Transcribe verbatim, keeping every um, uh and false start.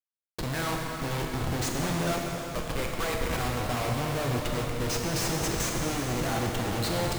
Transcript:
So now we increase the window. Okay, great, we found the valid window. We take this distance, it's three, we add it to the result.